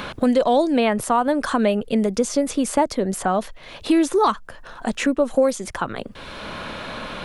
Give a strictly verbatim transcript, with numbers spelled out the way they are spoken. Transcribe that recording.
When the old man saw them coming in the distance, he said to himself, "Here's luck! A troop of horses coming."